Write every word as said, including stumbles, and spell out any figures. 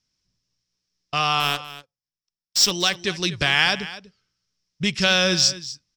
uh, selectively bad because